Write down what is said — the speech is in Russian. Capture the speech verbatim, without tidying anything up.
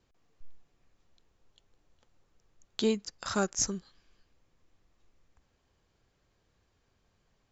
кейт хадсон